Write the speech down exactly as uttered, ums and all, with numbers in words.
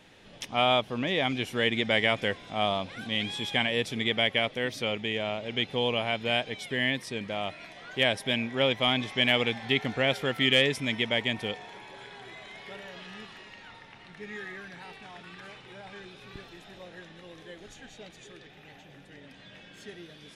Uh, for me, I'm just ready to get back out there. Uh, I mean, it's just kind of itching to get back out there, so it'd be uh, it'd be cool to have that experience. And uh, yeah, it's been really fun just being able to decompress for a few days and then get back into it. Got it. I mean, you've been here a year and a half now. I mean, you're out, you're out here. You see these people out here in the middle of the day. What's your sense of sort of the connection between City and this